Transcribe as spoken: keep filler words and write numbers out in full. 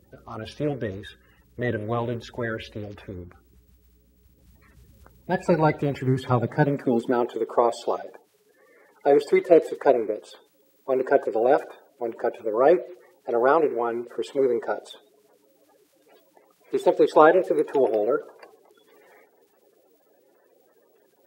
on a steel base made of welded square steel tube. Next, I'd like to introduce how the cutting tools mount to the cross slide. I use three types of cutting bits, one to cut to the left, one to cut to the right, and a rounded one for smoothing cuts. You simply slide into the tool holder,